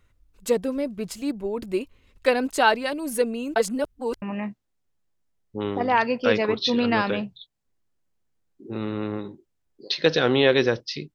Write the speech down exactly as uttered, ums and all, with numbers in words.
ਜਦੋਂ ਮੈਂ ਬਿਜਲੀ ਬੋਰਡ ਦੇ ਕਰਮਚਾਰੀਆਂ ਨੂੰ ਜ਼ਮੀਨ ਅਜਨਬਪੁਰ মনে হুম, তাহলে আগে কে তাই যাবে? করছি তুমি না আমিও তাই আমি? হুম ঠিক আছে আমি আগে যাচ্ছি।